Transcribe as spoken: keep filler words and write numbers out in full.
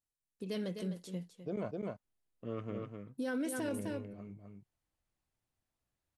Bilemedim ki. Değil mi? Değil mi? Hı hı. Ya mesela, mesela Hmm, ben, ben